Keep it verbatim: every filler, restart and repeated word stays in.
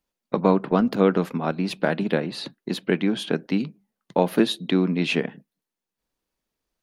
About one-third of Mali's paddy rice is produced at the Office du Niger.